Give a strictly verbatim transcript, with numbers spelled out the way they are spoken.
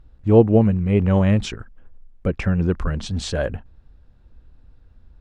The old woman made no answer, but turned to the prince and said,